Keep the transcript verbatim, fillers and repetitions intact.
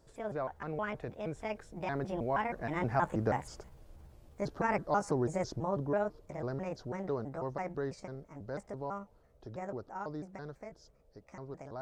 Seals out unwanted insects, damaging water, and unhealthy dust. This product also resists mold growth, it eliminates window and door vibration, and best of all, together with all these benefits, it comes with a